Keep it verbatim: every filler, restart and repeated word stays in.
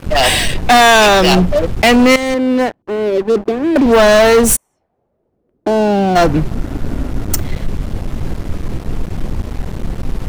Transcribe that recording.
Yeah. Um, exactly. And then uh, the dad was, um,